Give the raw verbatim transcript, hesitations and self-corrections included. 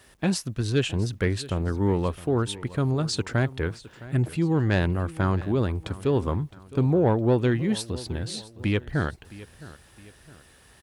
As the positions based on the rule of force become less attractive and fewer men are found willing to fill them, the more will their uselessness be apparent.